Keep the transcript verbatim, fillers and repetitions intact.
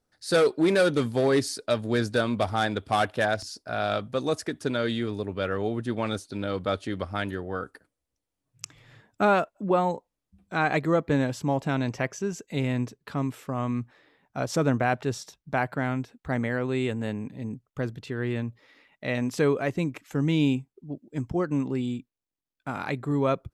So we know the voice of wisdom behind the podcast, uh, but let's get to know you a little better. What would you want us to know about you behind your work? Uh, well, I grew up in a small town in Texas and come from a Southern Baptist background primarily, and then in Presbyterian. And so I think for me, importantly, uh, I grew up